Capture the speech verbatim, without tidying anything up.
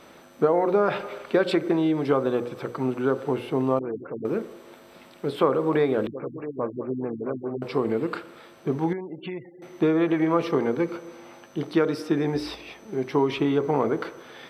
Ve orada gerçekten iyi mücadele etti. Takımımız güzel pozisyonlar yakaladı. Ve sonra buraya geldik. Buraya fazla dinlemeden bu maç oynadık. Ve bugün iki devreli bir maç oynadık. İlk yarı istediğimiz çoğu şeyi yapamadık.